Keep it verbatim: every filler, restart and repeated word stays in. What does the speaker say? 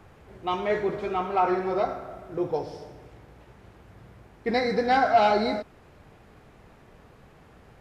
നമ്മെക്കുറിച്ച് നമ്മൾ അറിയുന്നത് ലൂക്കോസ്. പിന്നെ ഇതിന് ഈ